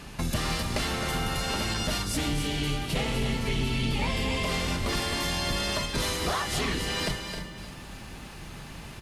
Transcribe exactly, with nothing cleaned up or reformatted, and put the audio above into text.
C K B A. Love you.